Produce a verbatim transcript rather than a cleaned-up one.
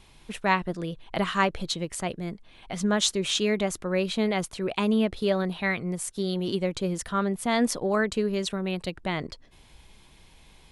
rapidly at a high pitch of excitement, as much through sheer desperation as through any appeal inherent in the scheme, either to his common sense or to his romantic bent.